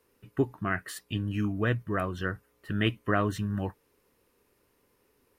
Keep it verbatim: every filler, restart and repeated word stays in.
Bookmarks in U web browser to make browsing more